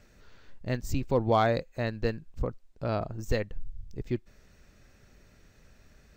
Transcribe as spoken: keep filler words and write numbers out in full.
and C for Y, and then for uh, Z. If you